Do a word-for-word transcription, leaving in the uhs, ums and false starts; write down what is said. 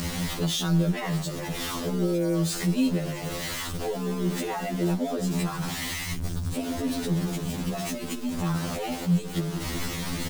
lasciando emergere o scrivere o creare della musica. E in virtù la creatività è di più.